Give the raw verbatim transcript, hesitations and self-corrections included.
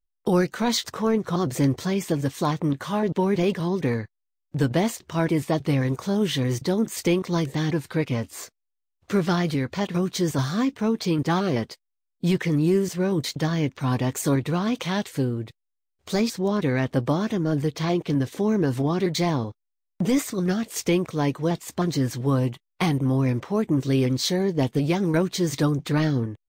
Or crushed corn cobs in place of the flattened cardboard egg holder. The best part is that their enclosures don't stink like that of crickets. Provide your pet roaches a high-protein diet. You can use roach diet products or dry cat food. Place water at the bottom of the tank in the form of water gel. This will not stink like wet sponges would, and more importantly ensure that the young roaches don't drown.